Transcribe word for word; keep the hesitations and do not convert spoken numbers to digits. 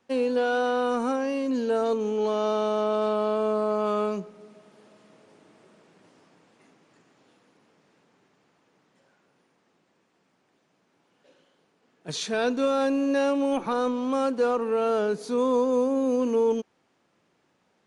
إله إلا الله أشهد أن محمد رسول الله